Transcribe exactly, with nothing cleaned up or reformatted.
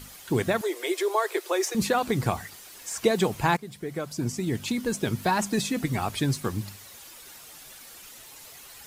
with every major marketplace and shopping cart. Schedule package pickups and see your cheapest and fastest shipping options from